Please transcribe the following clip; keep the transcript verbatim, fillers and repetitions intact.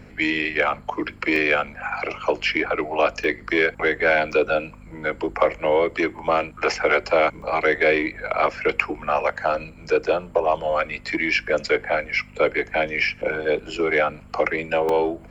بێ یان کورد بێ یان هەر خەڵکی هەر وڵاتێک بێ ڕێگایان دەدەن بپەڕنەوە بێگومان لە سەرەتا ڕێگای ئافرەت و مناڵەکان دەدەن بەڵام ئەوانی تریش گەنجەکانیش قوتابیەکانیش زۆریان پەڕینەوە و